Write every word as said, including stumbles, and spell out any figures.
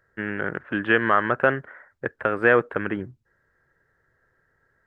في الجيم عامة، التغذية والتمرين.